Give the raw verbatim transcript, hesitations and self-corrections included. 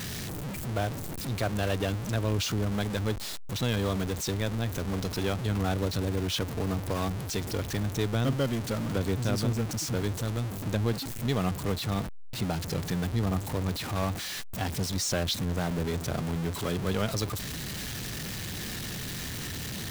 bár inkább ne legyen, ne valósuljon meg, de hogy most nagyon jól megy a cégednek, tehát mondtad, hogy a január volt a legerősebb hónap a cég történetében. A bevételben. Bevételben, bevételben. De hogy mi van akkor, hogyha hibák történnek? Mi van akkor, hogyha elkezd visszaesni az árbevétel mondjuk, vagy, vagy azok a